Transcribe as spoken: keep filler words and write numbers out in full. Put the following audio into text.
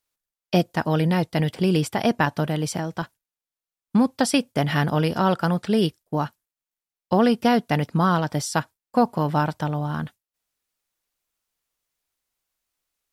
että oli näyttänyt Lilistä epätodelliselta. Mutta sitten hän oli alkanut liikkua. Oli käyttänyt maalatessa koko vartaloaan.